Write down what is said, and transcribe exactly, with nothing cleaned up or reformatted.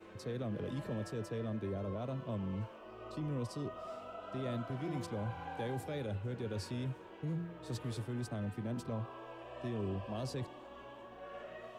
tale om, eller I kommer til at tale om det, jeg der var der om ti minutters tid. Det er en bevillingslov. Det er jo fredag, hørte jeg dig sige. Mm. Så skal vi selvfølgelig snakke om finanslov. Det er jo meget sigt.